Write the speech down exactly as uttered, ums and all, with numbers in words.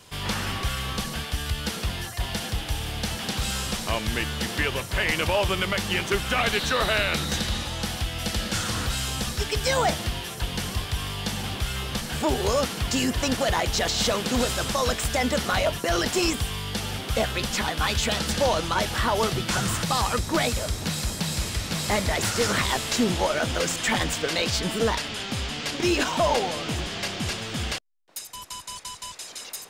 I'll make you feel the pain of all the Namekians who died at your hands! You can do it! Fool! Do you think what I just showed you was the full extent of my abilities? Every time I transform, my power becomes far greater. And I still have two more of those transformations left. Behold!